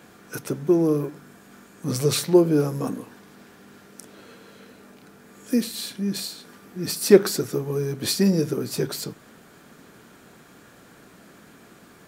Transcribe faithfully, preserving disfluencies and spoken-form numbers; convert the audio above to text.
Это было злословие Аману. Есть, есть, есть текст этого и объяснение этого текста.